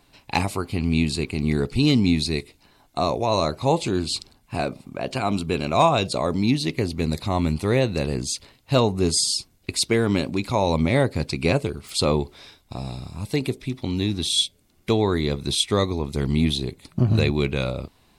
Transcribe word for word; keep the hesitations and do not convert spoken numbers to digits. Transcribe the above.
African music and European music, uh, while our cultures have at times been at odds, our music has been the common thread that has held this experiment we call America together. So uh, I think if people knew the story of the struggle of their music, mm-hmm. they would uh,